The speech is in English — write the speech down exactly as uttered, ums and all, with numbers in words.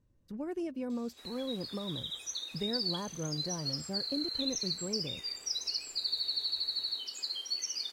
Worthy of your most brilliant moments, their lab-grown diamonds are independently graded